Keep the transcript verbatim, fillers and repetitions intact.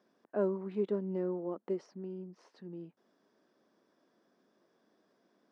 Oh, you don't know what this means to me.